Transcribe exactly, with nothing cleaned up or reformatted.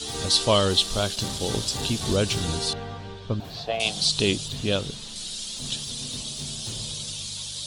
as far as practical, to keep regiments from the same state together.